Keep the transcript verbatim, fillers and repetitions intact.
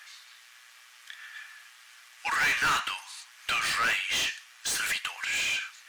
O reinado dos reis servidores.